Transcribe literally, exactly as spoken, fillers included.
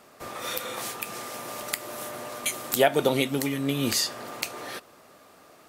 Yeah, but don't hit me with your knees.